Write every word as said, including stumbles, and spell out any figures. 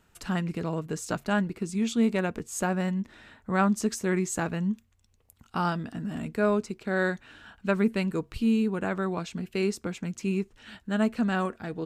time to get all of this stuff done, because usually I get up at seven, around six thirty, seven. Um, and then I go take care of everything, go pee, whatever, wash my face, brush my teeth. And then I come out, I will